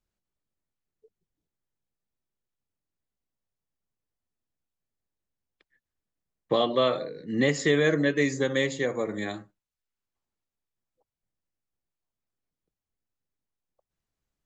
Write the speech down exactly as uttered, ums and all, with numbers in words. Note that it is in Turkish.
Valla ne severim ne de izlemeye şey yaparım ya.